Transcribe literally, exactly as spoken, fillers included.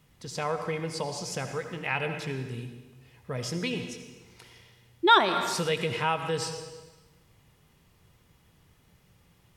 to sour cream and salsa separate and add them to the rice and beans. Nice. So they can have this